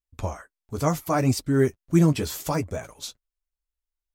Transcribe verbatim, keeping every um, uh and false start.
apart. With our fighting spirit, we don't just fight battles.